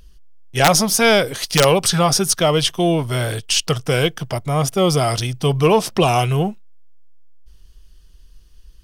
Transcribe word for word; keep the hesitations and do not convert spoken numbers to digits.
Já jsem se chtěl přihlásit s kávečkou ve čtvrtek, patnáctého září, to bylo v plánu,